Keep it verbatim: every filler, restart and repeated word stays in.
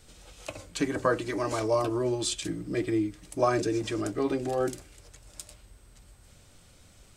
take it apart to get one of my long rules to make any lines I need to on my building board.